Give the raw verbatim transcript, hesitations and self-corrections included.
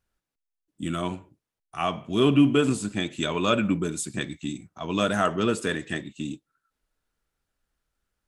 You know, I will do business in Kankakee. I would love to do business in Kankakee. I would love to have real estate in Kankakee.